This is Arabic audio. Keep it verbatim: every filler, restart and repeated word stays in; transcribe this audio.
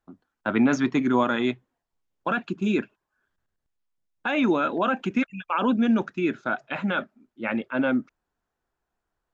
طب الناس بتجري ورا ايه؟ ورا الكتير. ايوه ورا الكتير اللي معروض منه كتير، فاحنا يعني انا